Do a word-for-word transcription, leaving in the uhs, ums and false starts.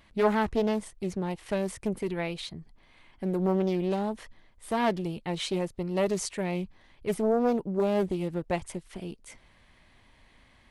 Your happiness is my first consideration, and the woman you love, sadly as she has been led astray, is a woman worthy of a better fate.